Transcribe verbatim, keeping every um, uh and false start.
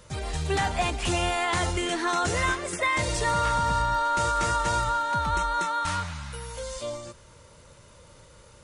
Club Eclair tự hào lắm sẽ cho.